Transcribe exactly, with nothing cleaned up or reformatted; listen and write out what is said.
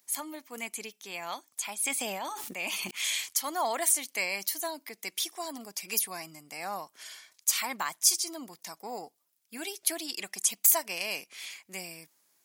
선물 보내드릴게요. 잘 쓰세요. 네, 저는 어렸을 때 초등학교 때 피구하는 거 되게 좋아했는데요. 잘 맞히지는 못하고 요리조리 이렇게 잽싸게 네